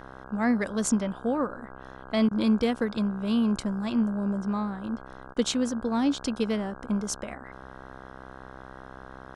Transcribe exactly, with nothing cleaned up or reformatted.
Margaret listened in horror, and endeavored in vain to enlighten the woman's mind, but she was obliged to give it up in despair.